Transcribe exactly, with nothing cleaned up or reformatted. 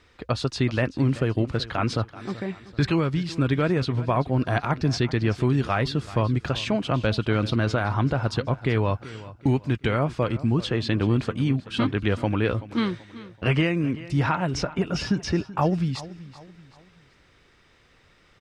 og så til et land uden for Europas grænser. Okay. Det skriver avisen, og det gør de altså på baggrund af aktindsigter, de har fået i rejse for migrationsambassadøren, som altså er ham, der har til opgave at åbne døre for et modtagecenter uden for E U, som mm. det bliver formuleret. Mm. Regeringen, de har altså ellers hidtil afvist